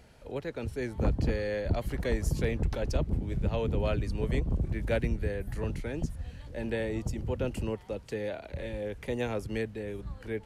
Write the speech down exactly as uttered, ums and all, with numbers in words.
What I can say is that uh, Africa is trying to catch up with how the world is moving regarding the drone trends. And uh, it's important to note that uh, uh, Kenya has made uh, great